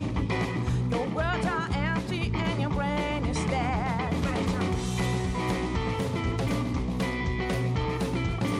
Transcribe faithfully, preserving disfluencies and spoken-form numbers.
Your words are empty and your brain is dead.